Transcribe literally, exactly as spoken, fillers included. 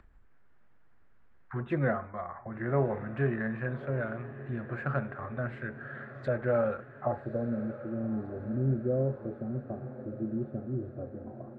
不尽然吧，我觉得我们这人生虽然也不是很长，但是在这二十多年的时间里，我们的目标和想法以及理想一直在变化。